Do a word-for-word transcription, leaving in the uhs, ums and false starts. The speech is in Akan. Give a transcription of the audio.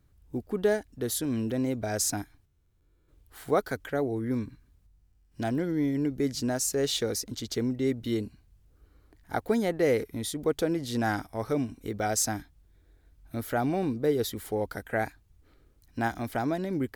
Wokuda da sumden ebaasa. Fua kakra wɔ wim. Na ne nwi no bɛgyina celsius nkyekyɛmu du ebien. Akɔnyɛ dɛ nsubɔtɔ no gyina ɔha mu ebaasa. Mframa mu bɛyɛ sufɔɔ kakra. Na mframa no